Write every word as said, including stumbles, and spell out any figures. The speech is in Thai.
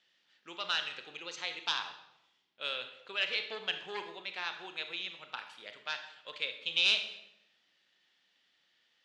รู้ประมาณนึงแต่กูไม่รู้ว่าใช่หรือเปล่าเออคือเวลาที่ไอ้ปุ้มมันพูดกูก็ไม่กล้าพูดไงเพราะยี่มันคนปากเสียถูกป่ะโอเคทีนี้